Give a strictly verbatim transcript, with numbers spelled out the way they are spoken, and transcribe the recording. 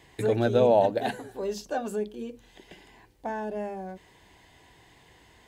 Como a da Olga. Pois estamos aqui para...